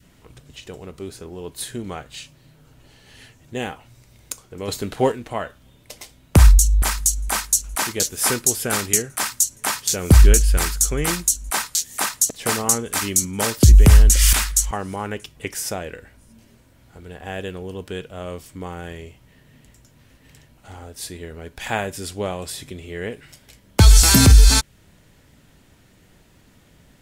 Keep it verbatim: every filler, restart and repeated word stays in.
but you don't want to boost it a little too much. Now, the most important part. We got the simple sound here. Sounds good, sounds clean. Turn on the multi-band harmonic exciter. I'm going to add in a little bit of my, uh, let's see here, my pads as well so you can hear it.